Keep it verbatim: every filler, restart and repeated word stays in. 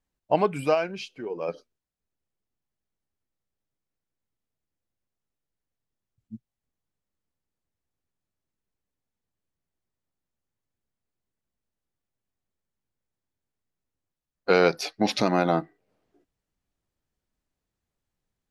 Ama düzelmiş diyorlar. Evet, muhtemelen.